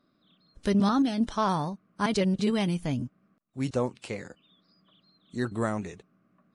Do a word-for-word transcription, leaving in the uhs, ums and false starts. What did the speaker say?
But Mom and Paul, I didn't do anything. We don't care. You're grounded.